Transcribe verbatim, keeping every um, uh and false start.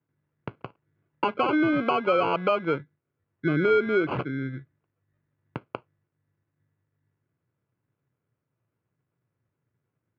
Aka mmiri gbagọrọ agbagọ nọ n'elu osimiri.